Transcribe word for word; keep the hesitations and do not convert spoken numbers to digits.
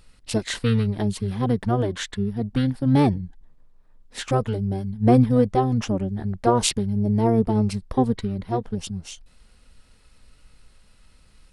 Such feeling as he had acknowledged to had been for men. Struggling men, men who were downtrodden and gasping in the narrow bounds of poverty and helplessness.